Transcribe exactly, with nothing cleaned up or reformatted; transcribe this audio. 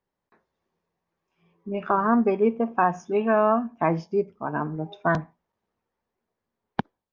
می خواهم بلیط فصلی را تجدید کنم، لطفاً.